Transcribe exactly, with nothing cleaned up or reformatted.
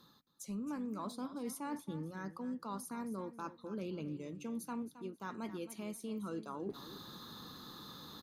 請問我想去沙田亞公角山路白普理領養中心，要搭乜嘢車先去到